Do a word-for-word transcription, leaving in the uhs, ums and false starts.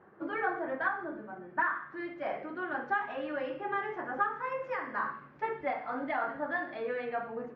도돌런처를 다운로드 받는다. 둘째, 도돌런처 에이오에이 테마를 찾아서 설치한다. 셋째, 언제 어디서든 에이오에이가 보고 싶은